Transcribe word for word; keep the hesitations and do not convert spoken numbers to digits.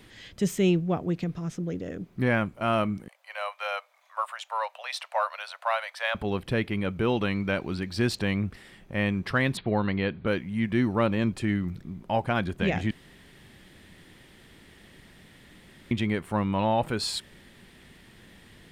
to see what we can possibly do. Yeah. Um, you know, the Murfreesboro Police Department is a prime example of taking a building that was existing and transforming it, but you do run into all kinds of things. Yeah. You changing it from an office